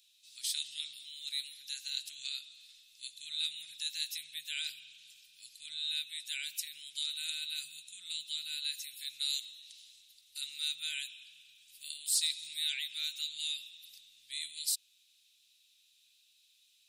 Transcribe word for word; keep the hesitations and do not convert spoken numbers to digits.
وشر الأمور محدثاتها وكل محدثة بدعة وكل بدعة ضلالة وكل ضلالة في النار. أما بعد، فأوصيكم يا عباد الله بوصية